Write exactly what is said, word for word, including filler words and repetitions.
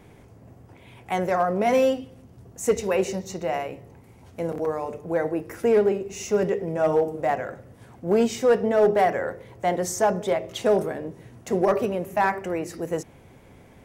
And there are many situations today in the world where we clearly should know better. We should know better than to subject children to working in factories with as